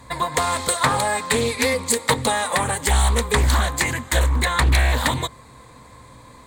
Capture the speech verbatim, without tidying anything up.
बात आएगी इज्जत पे और जान भी हाजिर कर देंगे हम।